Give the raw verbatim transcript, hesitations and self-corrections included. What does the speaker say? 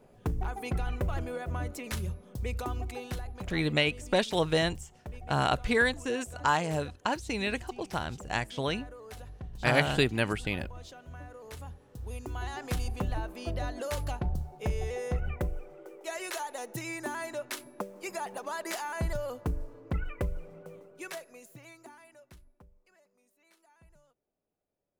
African boy, me rep my thing, yo. Me come clean like me. To make special events uh, appearances. I have I've seen it a couple times actually. I uh, actually have never seen it. You make me sing.